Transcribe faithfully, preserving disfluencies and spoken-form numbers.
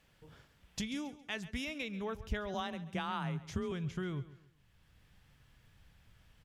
Do you, as being a North Carolina guy, true and true,